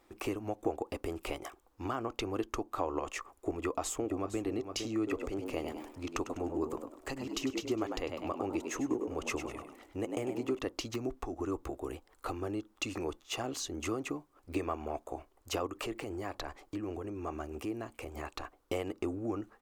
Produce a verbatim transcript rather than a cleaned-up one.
ker mokwongo e piny Kenya. Mano timore tok kawo loch kuom jo asungu ma bende ne tiyo jo piny Kenya gi tok mowuodho ka gitiyo tije matek ma onge chudo mochomoyo. Ne en gi jota tije mopogore opogore kama ne ting'o Charles Njonjo gi mamoko. Jaod ker Kenyatta iluongo ni Mama Ngina Kenyatta. En e wuon